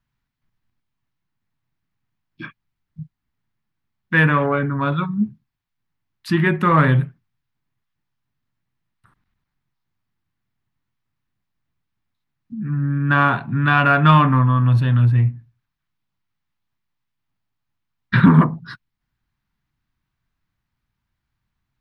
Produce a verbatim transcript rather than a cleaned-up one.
Pero bueno, más o menos. Sigue tú a ver. Na, Nara, no, no, no, no sé, no sé.